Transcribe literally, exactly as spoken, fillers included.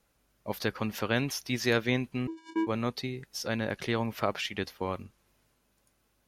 Auf der Konferenz, die Sie erwähnten, Herr Giovanotti, ist eine Erklärung verabschiedet worden.